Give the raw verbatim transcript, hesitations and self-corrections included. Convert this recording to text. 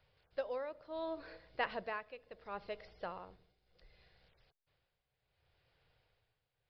The oracle that Habakkuk the prophet saw.